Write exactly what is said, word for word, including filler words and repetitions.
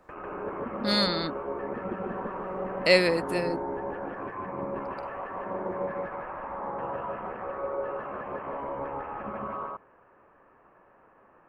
Hmm. Evet, evet.